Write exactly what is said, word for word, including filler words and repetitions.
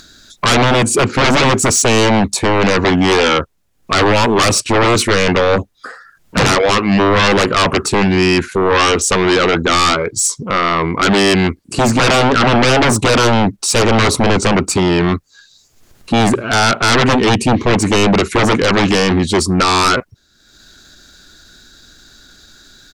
I mean, it's, it feels like it's the same tune every year. I want less Julius Randle, and I want more like opportunity for some of the other guys. Um, I mean, he's getting. I mean, Randle's getting second most minutes on the team. He's a- averaging eighteen points a game, but it feels like every game he's just not